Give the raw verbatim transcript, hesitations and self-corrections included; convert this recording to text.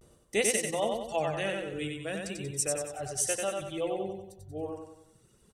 This involved Parnell reinventing itself as a set of Yo! World.